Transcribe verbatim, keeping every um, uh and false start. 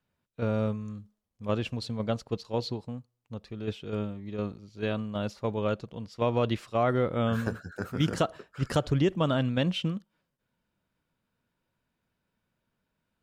Ähm, warte, ich muss ihn mal ganz kurz raussuchen. Natürlich äh, wieder sehr nice vorbereitet. Und zwar war die Frage, ähm, wie, gra- wie gratuliert man einem Menschen,